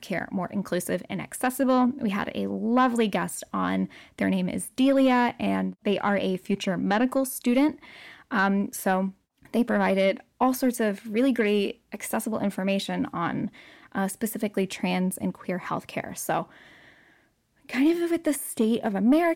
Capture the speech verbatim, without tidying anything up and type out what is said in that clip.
care more inclusive and accessible. We had a lovely guest on. Their name is Delia, and they are a future medical student. Um, so they provided all sorts of really great accessible information on uh, specifically trans and queer healthcare. So kind of with the state of America